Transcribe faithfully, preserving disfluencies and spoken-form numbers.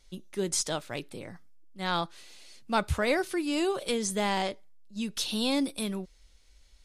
Good stuff right there. Now, my prayer for you is that you can and